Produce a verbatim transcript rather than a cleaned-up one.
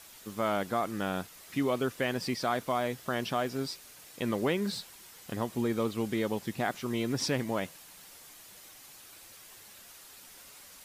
We've uh, gotten a few other fantasy sci-fi franchises in the wings, and hopefully those will be able to capture me in the same way.